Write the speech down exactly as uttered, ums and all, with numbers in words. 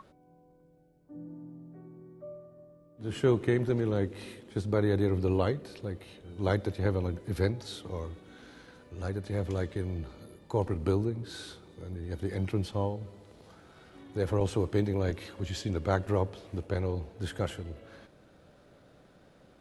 The show came to me like just by the idea of the light, like light that you have at like events, or light that you have like in corporate buildings, and you have the entrance hall. Therefore also a painting like what you see in the backdrop, the panel discussion.